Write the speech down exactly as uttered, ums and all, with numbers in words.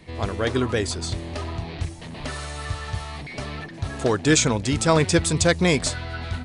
on a regular basis. For additional detailing tips and techniques,